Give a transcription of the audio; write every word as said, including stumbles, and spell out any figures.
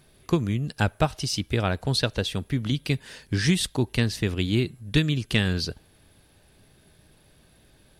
commune à participer à la concertation publique jusqu'au quinze février deux mille quinze.